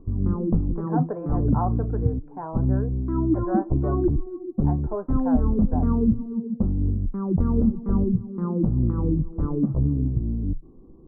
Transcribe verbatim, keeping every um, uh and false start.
The company has also produced calendars, address books, and postcard sets.